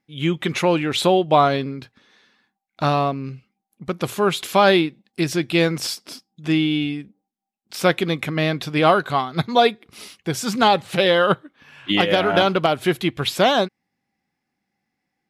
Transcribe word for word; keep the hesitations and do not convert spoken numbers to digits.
you control your soulbind. Um, but the first fight is against the second in command to the Archon. I'm like, this is not fair. Yeah. I got her down to about fifty percent.